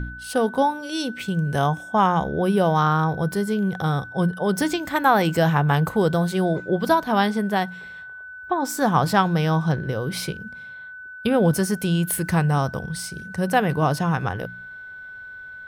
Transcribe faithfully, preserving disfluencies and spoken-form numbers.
手工艺品的话，我有啊，我最近呃，我我最近看到了一个还蛮酷的东西，我我不知道台湾现在貌似好像没有很流行，因为我这是第一次看到的东西，可是在美国好像还蛮流行。